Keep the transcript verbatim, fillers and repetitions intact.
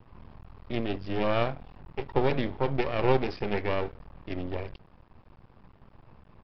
ina jeeya e ko waɗi homɓe arooɓe Sénégal ina jaaki